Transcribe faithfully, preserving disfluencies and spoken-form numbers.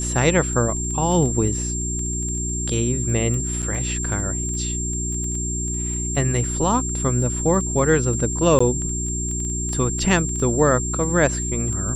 sight of her always gave men fresh courage, and they flocked from the four quarters of the globe to attempt the work of rescuing her.